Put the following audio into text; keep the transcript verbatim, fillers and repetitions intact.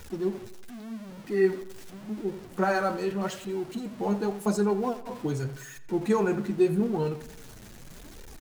entendeu? Porque para ela mesmo, acho que o que importa é eu fazendo alguma coisa. Porque eu lembro que teve um ano